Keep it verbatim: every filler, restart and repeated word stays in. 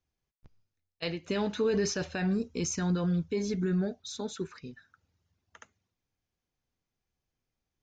Elle était entourée de sa famille et s'est endormie paisiblement sans souffrir.